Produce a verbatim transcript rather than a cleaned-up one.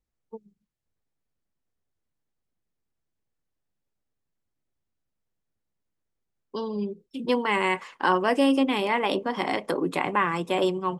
Ừ. Nhưng mà ờ, với cái cái này á là em có thể tự trải bài cho em không?